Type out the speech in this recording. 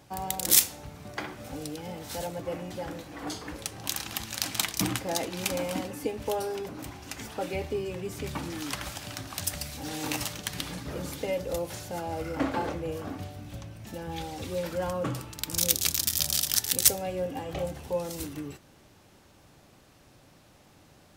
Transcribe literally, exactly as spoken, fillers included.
Ayan, para madali lang kainin. Simple spaghetti recipe. Uh, instead of sa uh, yung karne na yung ground meat. Ito ngayon ay yung corned beef.